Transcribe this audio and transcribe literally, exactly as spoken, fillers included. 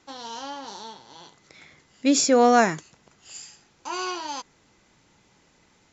веселая